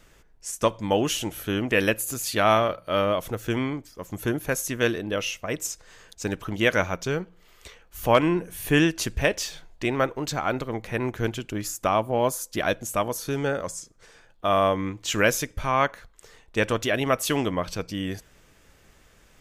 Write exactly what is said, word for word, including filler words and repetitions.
Stop-Motion-Film, der letztes Jahr äh, auf, einer Film, auf einem Filmfestival in der Schweiz seine Premiere hatte, von Phil Tippett, den man unter anderem kennen könnte durch Star Wars, die alten Star Wars-Filme aus ähm, Jurassic Park, der dort die Animation gemacht hat, die